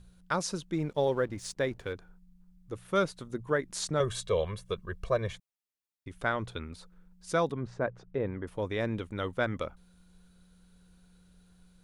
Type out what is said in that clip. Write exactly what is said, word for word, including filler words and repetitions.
As has been already stated, the first of the great snowstorms that replenished the fountains seldom sets in before the end of November.